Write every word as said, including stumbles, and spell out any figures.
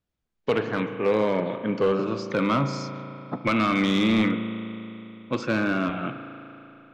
Por ejemplo, en todos esos temas, bueno, a mí, o sea,